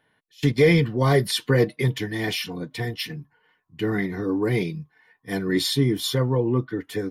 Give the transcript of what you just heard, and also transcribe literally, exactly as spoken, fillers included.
She gained widespread international attention during her reign and received several lucrative